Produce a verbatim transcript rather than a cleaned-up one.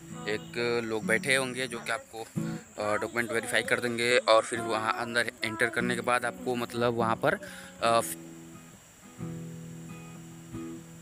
एक लोग बैठे होंगे जो कि आपको डॉक्यूमेंट वेरीफाई कर देंगे और फिर वहाँ अंदर एंटर करने के बाद आपको मतलब वहाँ पर